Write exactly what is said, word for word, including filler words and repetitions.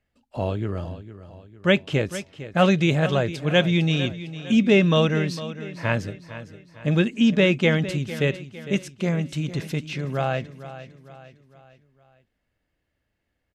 all your own. Brake kits, L E D headlights, whatever you need, eBay Motors has it. And with eBay Guaranteed Fit, it's guaranteed to fit your ride.